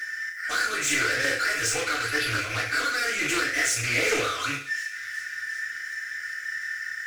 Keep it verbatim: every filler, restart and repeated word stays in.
Why would you? I had this whole conversation with him. I'm like, I would rather you do an S B A loan